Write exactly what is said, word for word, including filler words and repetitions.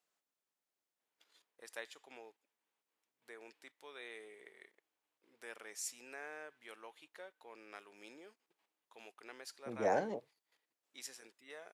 Está hecho como de un tipo de, de resina biológica con aluminio, como que una mezcla rara. Ya. Y se sentía